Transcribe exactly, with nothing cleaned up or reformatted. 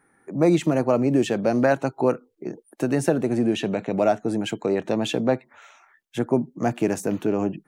megismerek valami idősebb embert, akkor tehát én szeretnék az idősebbekkel barátkozni, mert sokkal értelmesebbek, és akkor megkérdeztem tőle, hogy